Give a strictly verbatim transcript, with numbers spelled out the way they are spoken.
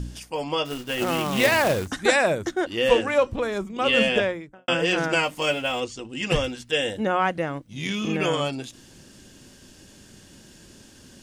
for Mother's Day weekend. Uh, yes, yes. yes. For real players, Mother's yeah. Day. Uh, it's uh-huh. not fun at all, Sybil. You don't understand. No, I don't. You no. don't understand.